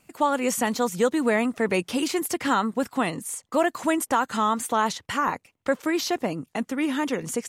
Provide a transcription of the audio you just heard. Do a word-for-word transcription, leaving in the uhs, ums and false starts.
Quality essentials you'll be wearing for vacations to come with Quince. Go to quince.com slash pack for free shipping and three sixty-five